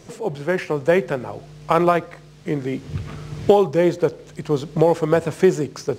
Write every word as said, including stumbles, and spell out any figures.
Observational data now, unlike in the old days that it was more of a metaphysics that